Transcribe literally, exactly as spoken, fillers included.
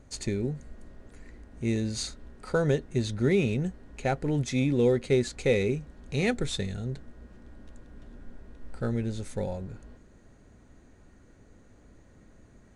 to is Kermit is green, capital G, lowercase k, ampersand, Kermit is a frog.